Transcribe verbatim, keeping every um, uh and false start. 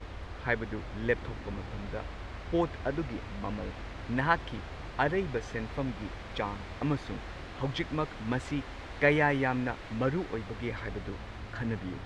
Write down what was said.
ꯍꯥꯏꯕꯗꯨ ꯂꯦꯞꯊꯣꯛꯄ ꯃꯇꯝꯗ ꯄꯣꯠ ꯑꯗꯨꯒꯤ ꯃꯃꯜ, ꯅꯍꯥꯛꯀꯤ ꯑꯔꯩꯕ ꯁꯦꯟꯐꯝꯒꯤ ꯆꯥꯡ ꯑꯃꯁꯨꯡ ꯍꯧꯖꯤꯛꯃꯛ ꯃꯁꯤ ꯀꯌꯥ ꯌꯥꯝꯅ ꯃꯔꯨ ꯑꯣꯏꯕꯒꯦ ꯍꯥꯏꯕꯗꯨ ꯈꯟꯅꯕꯤꯌꯨ꯫